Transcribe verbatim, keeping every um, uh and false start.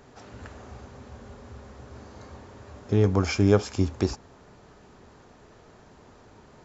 прибольшевские песни